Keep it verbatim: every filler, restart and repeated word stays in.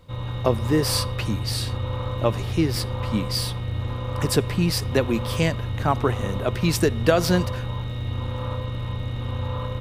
of this peace, of his peace. It's a peace that we can't comprehend, a peace that doesn't